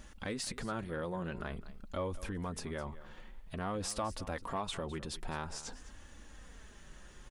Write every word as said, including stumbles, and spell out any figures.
I used to come out here alone at night, oh, three months ago, and I always stopped at that crossroad we just passed.